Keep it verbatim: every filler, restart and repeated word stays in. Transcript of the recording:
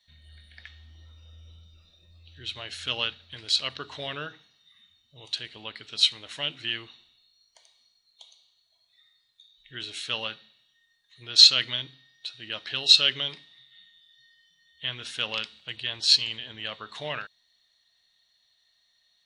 Here's my fillet in this upper corner. And we'll take a look at this from the front view. Here's a fillet from this segment to the uphill segment, and the fillet again seen in the upper corner.